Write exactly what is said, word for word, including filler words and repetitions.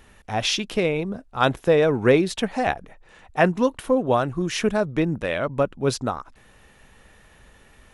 As she came, Anthea raised her head, and looked for one who should have been there but was not.